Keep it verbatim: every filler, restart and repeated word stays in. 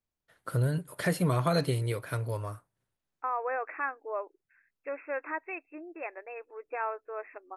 可能开心麻花的电影你有看过吗？哦，我有看过，就是它最经典的那一部叫做什么